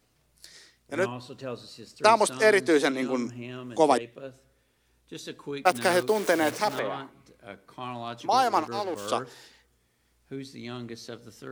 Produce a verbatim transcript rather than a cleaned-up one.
Ja nyt tämä on musta erityisen niin kuin kova pätkä he tunteneet häpeää. Maailman alussa